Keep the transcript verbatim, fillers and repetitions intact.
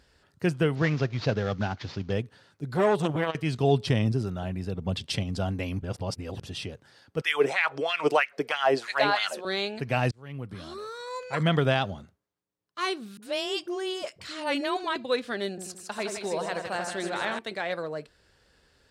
Because the rings, like you said, they're obnoxiously big. The girls would wear like these gold chains. As the nineties, they had a bunch of chains on, name, lost the types of shit. But they would have one with like the guy's the ring guy's on it. Ring. The guy's ring would be on um, it. I remember that one. I vaguely, God, I know my boyfriend in high school had a class ring, but I don't think I ever like